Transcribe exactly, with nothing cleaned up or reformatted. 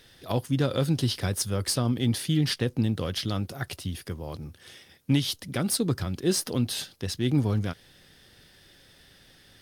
auch wieder öffentlichkeitswirksam in vielen Städten in Deutschland aktiv geworden. Nicht ganz so bekannt ist, und deswegen wollen wir